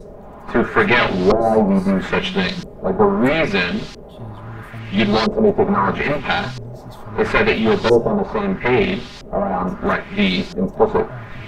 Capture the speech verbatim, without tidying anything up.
to forget why we do such things. Like the reason you'd want somebody to acknowledge impact is so that you're both on the same page around like the implicit